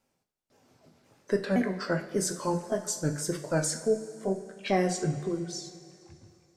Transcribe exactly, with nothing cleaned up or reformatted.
The title track is a complex mix of classical, folk, jazz, and blues.